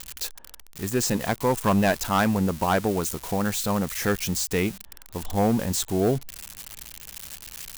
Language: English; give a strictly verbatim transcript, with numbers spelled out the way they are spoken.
Is this an echo from that time when the Bible was the cornerstone of church and state, of home and school?